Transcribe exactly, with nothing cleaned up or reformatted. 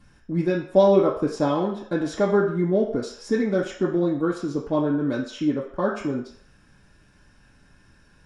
We then followed up the sound and discovered Eumolpus sitting there scribbling verses upon an immense sheet of parchment.